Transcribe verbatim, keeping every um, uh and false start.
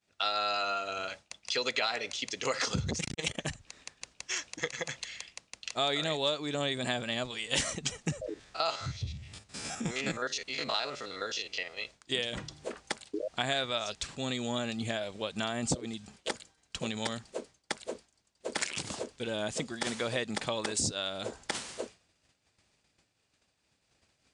Uh, kill the guide and keep the door closed. Oh, you All know right. what? We don't even have an ammo yet. Oh. We need a merchant. You can buy one from the merchant, can't we? Yeah. I have uh, twenty-one, and you have, what, nine? So we need twenty more. But uh, I think we're going to go ahead and call this... Uh,